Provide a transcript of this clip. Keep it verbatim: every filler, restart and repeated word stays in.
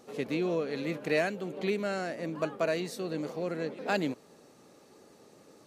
El objetivo es ir creando un clima en Valparaíso de mejor ánimo.